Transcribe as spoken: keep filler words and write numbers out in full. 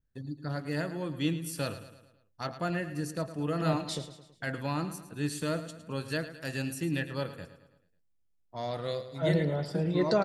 जिन्हें कहा गया है वो विंडसर्फ। आर्पानेट जिसका पूरा नाम अच्छा advance research project agency network है। और ये अरे वाह सर, ये तो